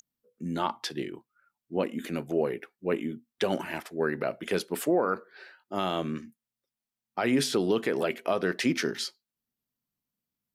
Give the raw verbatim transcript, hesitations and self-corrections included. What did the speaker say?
not to do, what you can avoid, what you don't have to worry about. Because before, um, I used to look at like other teachers